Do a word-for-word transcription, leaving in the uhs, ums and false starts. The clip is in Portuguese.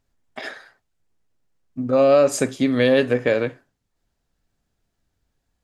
Nossa, que merda, cara.